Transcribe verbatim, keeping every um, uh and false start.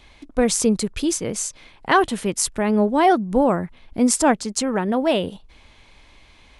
burst into pieces. Out of it sprang a wild boar and started to run away.